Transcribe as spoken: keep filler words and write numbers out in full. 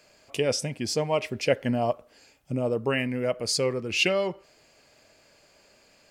Yes, thank you so much for checking out another brand new episode of the show.